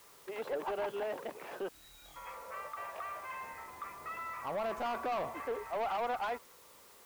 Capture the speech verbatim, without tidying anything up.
I want a taco. I want, I want a ice.